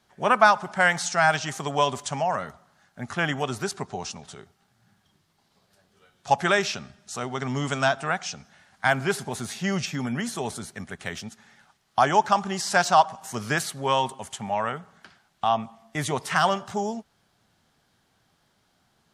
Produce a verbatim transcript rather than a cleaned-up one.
What about preparing strategy for the world of tomorrow? And clearly, what is this proportional to? Population. So we're going to move in that direction. And this, of course, has huge human resources implications. Are your companies set up for this world of tomorrow? Um, is your talent pool